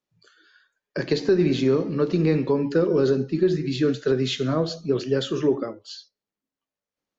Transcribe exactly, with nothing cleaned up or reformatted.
Aquesta divisió no tingué en compte les antigues divisions tradicionals i els llaços locals.